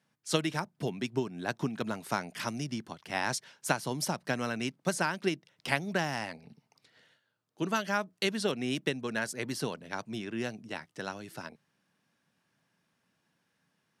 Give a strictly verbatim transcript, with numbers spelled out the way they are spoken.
สวัสดีครับผมบิ๊กบุญและคุณกำลังฟังคำนี้ดีพอดแคสต์สะสมศัพท์กันวันละนิดภาษาอังกฤษแข็งแรงคุณฟังครับเอพิโซดนี้เป็นโบนัสเอพิโซดนะครับมีเรื่องอยากจะเล่าให้ฟัง